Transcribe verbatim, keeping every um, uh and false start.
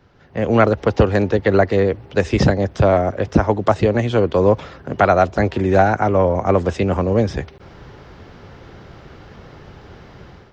eh, una respuesta urgente que es la que precisan esta, estas ocupaciones y sobre todo eh, para dar tranquilidad a los, a los vecinos onubenses.